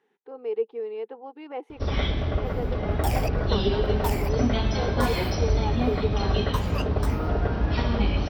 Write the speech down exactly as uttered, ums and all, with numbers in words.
तो मेरे क्यों नहीं है? तो वो भी वैसे